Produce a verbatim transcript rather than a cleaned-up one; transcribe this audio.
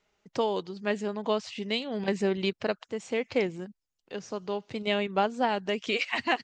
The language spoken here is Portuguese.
Todos, mas eu não gosto de nenhum, mas eu li pra ter certeza. Eu só dou opinião embasada aqui.